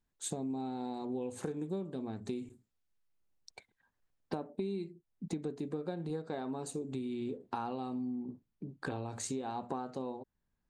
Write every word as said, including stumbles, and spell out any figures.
sama Wolverine juga udah mati. Tapi tiba-tiba kan dia kayak masuk di alam galaksi apa atau